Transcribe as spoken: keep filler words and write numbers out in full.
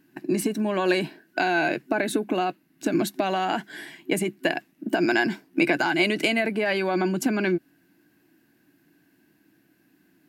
niin sitten mulla oli ää, pari suklaa, semmoista palaa ja sitten tämmöinen, mikä tää on, ei nyt energiajuoma, mutta semmoinen